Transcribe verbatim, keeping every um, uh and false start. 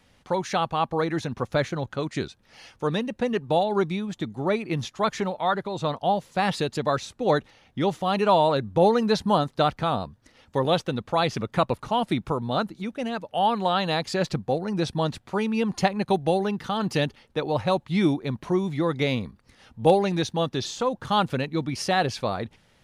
pro shop operators, and professional coaches. From independent ball reviews to great instructional articles on all facets of our sport, you'll find it all at bowling this month dot com. For less than the price of a cup of coffee per month, you can have online access to Bowling This Month's premium technical bowling content that will help you improve your game. Bowling This Month is so confident you'll be satisfied,